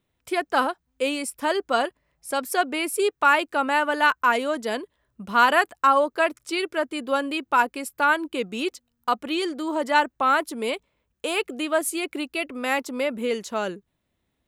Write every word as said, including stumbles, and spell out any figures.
मुख्यतः एहि स्थल पर सबसँ बेसी पाइ कमायवला आयोजन भारत आ ओकर चिर प्रतिद्वन्द्वी पाकिस्तान के बीच अप्रैल दू हजार पाँच मे एक दिवसीय क्रिकेट मैचमे भेल छल।